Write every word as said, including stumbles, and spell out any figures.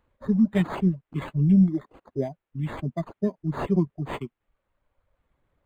Provocation et son humour froid lui sont parfois aussi reprochés.